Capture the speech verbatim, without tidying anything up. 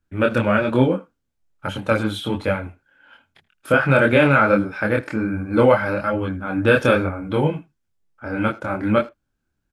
مادة معينة جوه عشان تعزل الصوت يعني. فإحنا راجعنا على الحاجات اللوح أو على الداتا اللي عندهم على المكتب عند المكتب.